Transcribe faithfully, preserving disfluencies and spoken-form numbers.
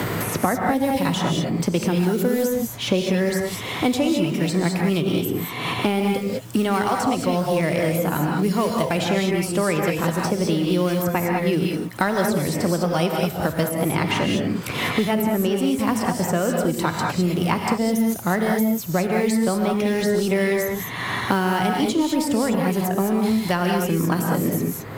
Sparked by their passion to become movers, shakers, and change makers in our communities. And, you know, our ultimate goal here is um, we hope that by sharing these stories of positivity, we will inspire you, our listeners, to live a life of purpose and action. We've had some amazing past episodes. We've talked to community activists, artists, writers, filmmakers, leaders, uh, and each and every story has its own values and lessons.